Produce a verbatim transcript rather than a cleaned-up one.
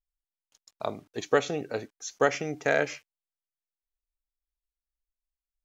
Um, expression expression cache